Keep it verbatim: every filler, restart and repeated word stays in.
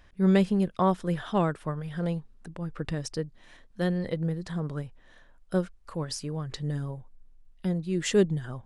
"You're making it awfully hard for me, honey," the boy protested, then admitted humbly, "Of course you want to know. And you should know.